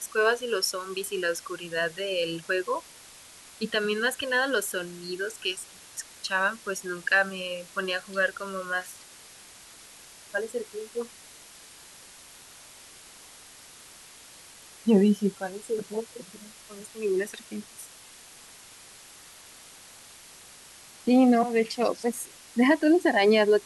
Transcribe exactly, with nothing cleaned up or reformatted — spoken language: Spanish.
las cuevas y los zombies y la oscuridad del juego. Y también más que nada los sonidos que se escuchaban, pues nunca me ponía a jugar como más. ¿Cuál es el tiempo? Yo dije, ¿cuál es el tiempo? No conozco ninguna serpiente. Sí, no, de hecho, pues deja todas las arañas. Lo